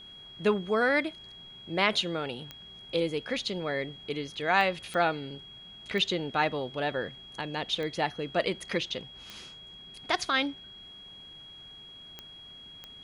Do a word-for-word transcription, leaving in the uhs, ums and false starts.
The word matrimony, it is a Christian word. It is derived from Christian Bible, whatever. I'm not sure exactly, but it's Christian. That's fine.